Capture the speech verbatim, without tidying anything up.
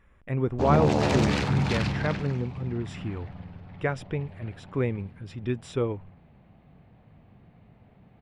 and with wild fury he began trampling them under his heel, gasping and exclaiming as he did so,